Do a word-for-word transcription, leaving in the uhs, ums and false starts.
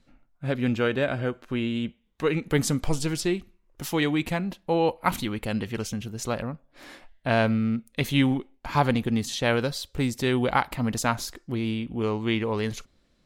I hope you enjoyed it. I hope we bring bring some positivity before your weekend, or after your weekend if you're listening to this later on. Um, if you have any good news to share with us, please do. We're at Can We Just Ask. We will read all the instructions.